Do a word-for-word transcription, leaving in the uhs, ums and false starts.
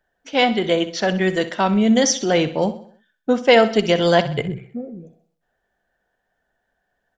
Candidates under the Communist label who failed to get elected.